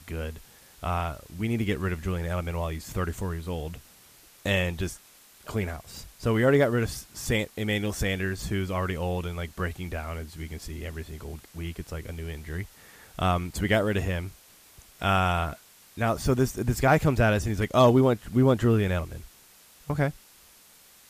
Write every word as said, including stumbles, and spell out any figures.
good. Uh, we need to get rid of Julian Edelman while he's thirty-four years old and just clean house. So we already got rid of San- Emmanuel Sanders, who's already old and like breaking down, as we can see every single week. It's like a new injury. Um, so we got rid of him. Uh, now, so this this guy comes at us and he's like, "Oh, we want we want Julian Edelman." Okay.